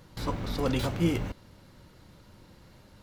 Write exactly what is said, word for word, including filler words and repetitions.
ส, สวัสดีครับพี่